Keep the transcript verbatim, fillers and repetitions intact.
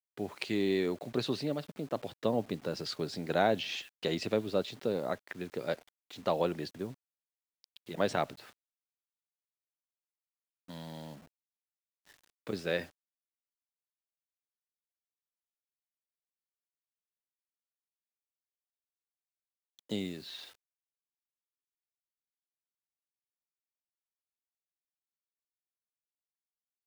Porque o compressorzinho é mais pra pintar portão, pintar essas coisas em grade, que aí você vai usar tinta acrílica, é, tinta óleo mesmo, entendeu? Que é mais rápido. Hum, pois é. Isso.